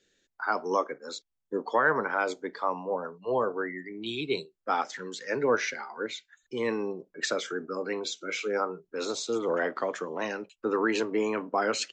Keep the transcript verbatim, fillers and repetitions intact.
have a look at this. The requirement has become more and more where you're needing bathrooms and or showers in accessory buildings, especially on businesses or agricultural land, for the reason being of biosecurity.